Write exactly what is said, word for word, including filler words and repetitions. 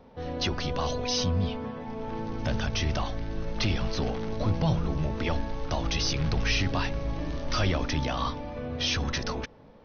就可以把火熄灭。但他知道这样做会暴露目标，导致行动失败。他咬着牙，手指头